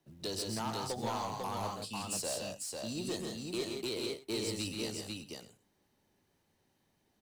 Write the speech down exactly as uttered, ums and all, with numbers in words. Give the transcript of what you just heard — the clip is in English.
does not does belong not on a pizza, on a pizza even if it, it is vegan. Is vegan.